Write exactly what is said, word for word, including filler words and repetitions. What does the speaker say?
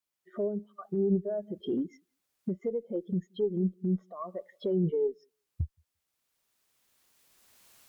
foreign partner universities, facilitating student and staff exchanges.